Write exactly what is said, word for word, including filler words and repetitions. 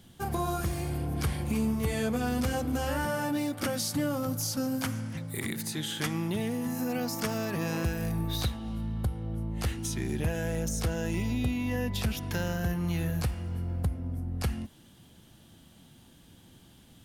И небо над нами проснется, и в тишине растворяюсь, теряя свои очертания.